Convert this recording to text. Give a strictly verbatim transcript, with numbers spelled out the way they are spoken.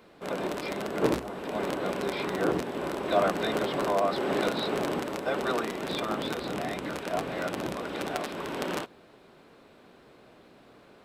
But in June we're pointing up this year. Got our Vegas cross because that really serves as an anchor down there at the foot of Canal Street.